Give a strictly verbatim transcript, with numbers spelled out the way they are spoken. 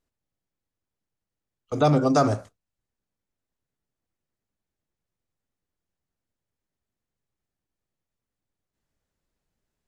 Contame, contame.